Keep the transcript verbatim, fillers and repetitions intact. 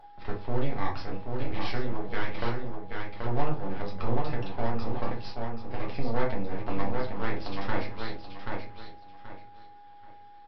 For forty oxen, forty be sure you will guide her, for one of them has gold-tipped horns and hooves, and a few weapons and among his greatest treasures.